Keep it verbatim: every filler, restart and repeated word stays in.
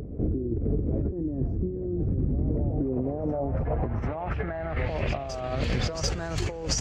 the thickness fuse, the enamel exhaust manifold, uh, exhaust manifolds.